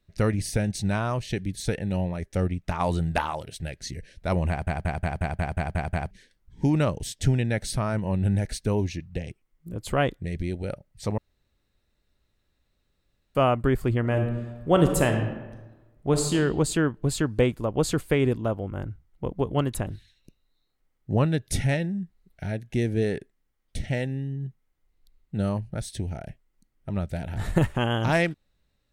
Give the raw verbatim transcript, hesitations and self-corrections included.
thirty cents now should be sitting on like thirty thousand dollars next year. That won't happen. Hap, hap, hap, hap, hap, hap, hap, hap. Who knows? Tune in next time on the next Doja Day. That's right. Maybe it will. Somewhere. Uh, briefly here, man. One to ten. What's your what's your what's your baked level? What's your faded level, man? What what one to ten? One to ten, I'd give it ten. No, that's too high. I'm not that high. I'm